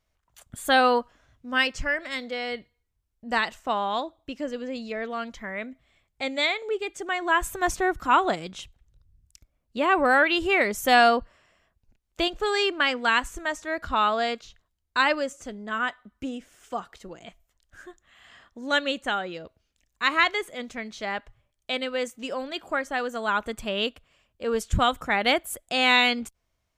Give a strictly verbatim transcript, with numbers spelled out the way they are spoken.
So my term ended that fall because it was a year-long term. And then we get to my last semester of college. Yeah, we're already here. So thankfully, my last semester of college, I was to not be fucked with. Let me tell you. I had this internship, and it was the only course I was allowed to take. It was twelve credits, and